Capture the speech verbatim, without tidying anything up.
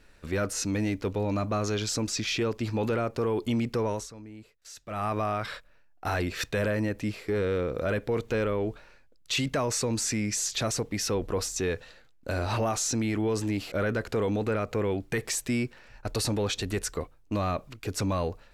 Viac menej to bolo na báze, že som si šiel tých moderátorov, imitoval som ich v správach, aj v teréne tých e, reportérov. Čítal som si z časopisov proste e, hlasmi rôznych redaktorov, moderátorov, texty a to som bol ešte decko. No a keď som mal